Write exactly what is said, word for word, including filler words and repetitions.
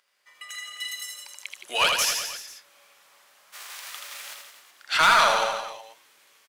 What? How?